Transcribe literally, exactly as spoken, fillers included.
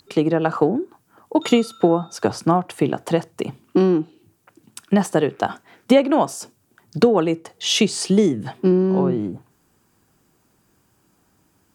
lycklig relation. Och kryss på ska snart fylla trettio. Mm. Nästa ruta. Diagnos. Dåligt kyssliv. Mm. Oj.